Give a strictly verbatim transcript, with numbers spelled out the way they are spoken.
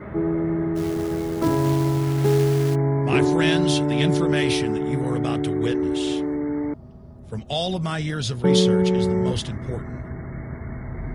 My friends, the information that you are about to witness from all of my years of research is the most important.